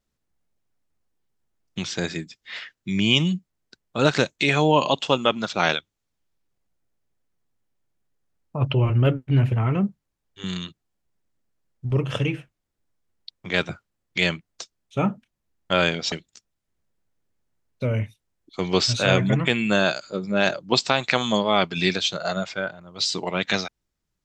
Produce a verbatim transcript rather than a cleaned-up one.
بص يا سيدي، مين اقول لك لا، ايه هو اطول مبنى في العالم؟ أطول مبنى في العالم؟ امم برج خليفة. جدع، جامد. صح؟ ايوه بس. طيب. طب بص، آه هسألك أنا. ممكن، آه أنا- بص تعالى نكمل مع بعض بالليل عشان انا فا انا بس ورايا كذا